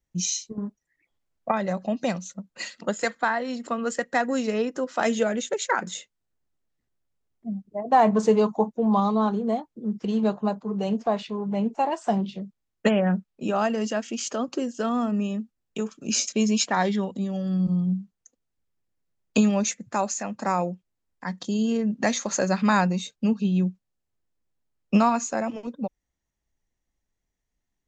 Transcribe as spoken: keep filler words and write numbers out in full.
Ixi. Olha, compensa. Você faz quando você pega o jeito, faz de olhos fechados. Verdade, você vê o corpo humano ali, né? Incrível como é por dentro, acho bem interessante. É. E olha, eu já fiz tanto exame. Eu fiz fiz estágio em um, em um hospital central aqui das Forças Armadas, no Rio. Nossa, era muito bom.